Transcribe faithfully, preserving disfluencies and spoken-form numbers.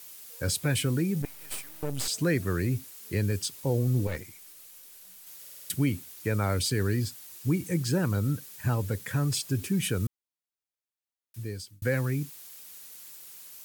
especially the issue of slavery in its own way. This week in our series, we examine how the Constitution, this very